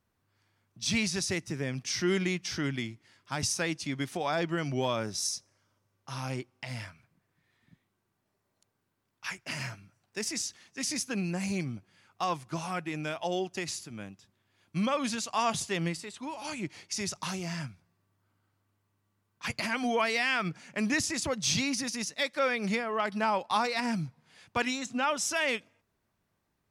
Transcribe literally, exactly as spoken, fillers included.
Jesus said to them, truly, truly, I say to you, before Abraham was, I am. I am. This is, this is the name of God in the Old Testament. Moses asked him, he says, who are you? He says, I am. I am who I am. And this is what Jesus is echoing here right now. I am. But he is now saying,